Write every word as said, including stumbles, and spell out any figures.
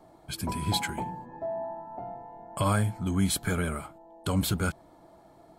Just into history. I, Luis Pereira, Dom Sebastian.